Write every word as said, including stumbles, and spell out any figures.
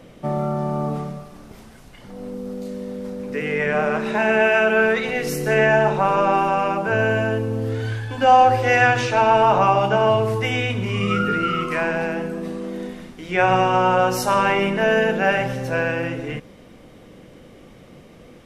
Der Herr ist erhaben, doch er schaut auf die Niedrigen, ja, seine Rechte